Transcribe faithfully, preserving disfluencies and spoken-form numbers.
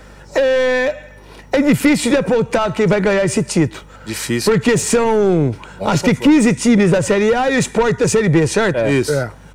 É, é difícil de apontar quem vai ganhar esse título. Difícil. Porque são, Bom, acho que quinze times da Série A e o Sport da Série B, certo? É. Isso. É.